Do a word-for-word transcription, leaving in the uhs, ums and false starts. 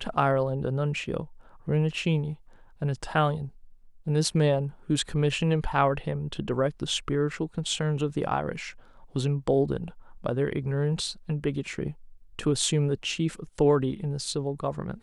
to Ireland a nuncio, Rinuccini, an Italian, and this man, whose commission empowered him to direct the spiritual concerns of the Irish, was emboldened by their ignorance and bigotry to assume the chief authority in the civil government.